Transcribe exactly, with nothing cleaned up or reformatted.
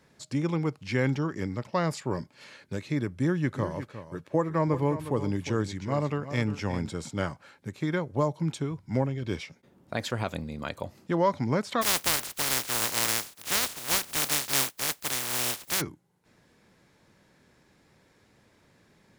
dealing with gender in the classroom. Nikita Biryukov reported on the vote for the New Jersey Monitor and joins us now. Nikita, welcome to Morning Edition. Thanks for having me, Michael. You're welcome. Let's start off by explaining to our audience just what do these new opening rules do?